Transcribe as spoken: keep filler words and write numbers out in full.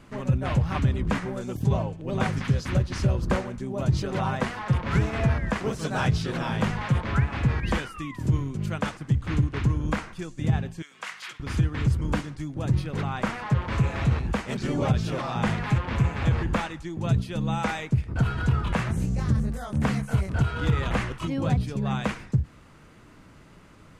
Wanna know how many people in the flow will like to just let yourselves go and do what you like? Yeah, what's tonight's your night? Just eat food, try not to be crude or rude, kill the attitude, chill the serious mood and do what you like. And do what you like. Everybody do what you like. See guys and girls dancing. Yeah, do, do what, what you like. like.